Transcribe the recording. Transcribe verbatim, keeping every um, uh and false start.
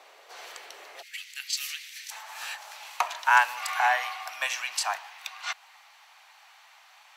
That's all right. And a, a measuring tape.